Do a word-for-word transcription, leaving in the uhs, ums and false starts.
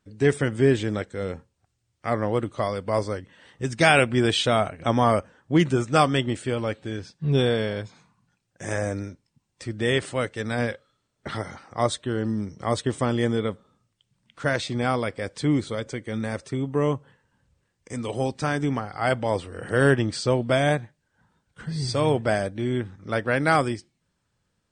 different vision, like a, I don't know what to call it, but I was like, it's got to be the shot. I'm a, weed does not make me feel like this. Yeah. And today, fucking, I, Oscar, Oscar finally ended up crashing out like at two, so I took a nap too, bro. And the whole time, dude, my eyeballs were hurting so bad. Crazy. So bad, dude. Like right now, these,